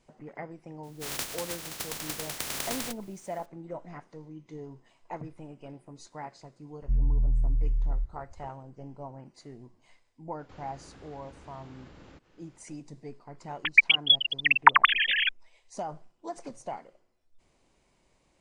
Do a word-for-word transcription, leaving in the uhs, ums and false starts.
Your everything will, your orders will still be there. Everything will be set up, and you don't have to redo everything again from scratch like you would if you're moving from Big Cartel and then going to WordPress, or from Etsy to Big Cartel. Each time you have to redo everything. So let's get started.